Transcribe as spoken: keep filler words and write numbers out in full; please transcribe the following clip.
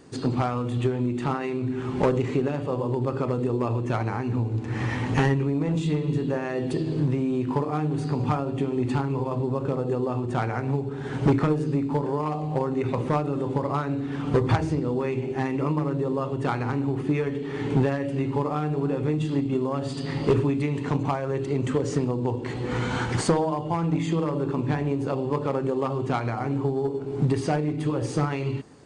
compiled during the time or the Khilafah of Abu Bakr radiallahu ta'ala anhu. And we mentioned that the Quran was compiled during the time of Abu Bakr radiallahu ta'ala anhu because the Qurra or the Huffaz of the Quran were passing away, and Umar radiallahu ta'ala anhu feared that the Quran would eventually be lost if we didn't compile it into a single book. So upon the shura of the companions, Abu Bakr radiallahu ta'ala anhu decided to assign